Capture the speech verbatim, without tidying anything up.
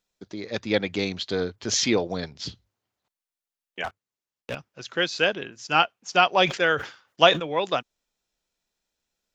at the at the end of games to to seal wins. Yeah, yeah. As Chris said, it's not it's not like they're lighting the world on.